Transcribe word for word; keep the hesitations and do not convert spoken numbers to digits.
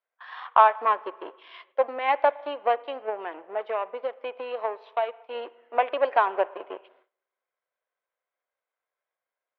आठ माह की थी। तो मैं तब थी वर्किंग वूमेन, मैं जॉब भी करती थी, हाउस वाइफ थी, मल्टीपल काम करती थी।